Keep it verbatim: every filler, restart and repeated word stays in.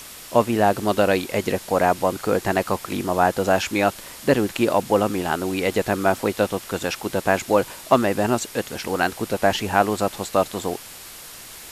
A világ madarai egyre korábban költenek a klímaváltozás miatt, derült ki abból a Milánói Egyetemmel folytatott közös kutatásból, amelyben az Eötvös Loránd kutatási hálózathoz tartozó